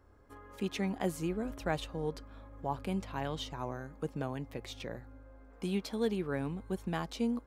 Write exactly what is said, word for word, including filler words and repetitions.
featuring a zero-threshold walk-in tile shower with Moen fixture. The utility room with matching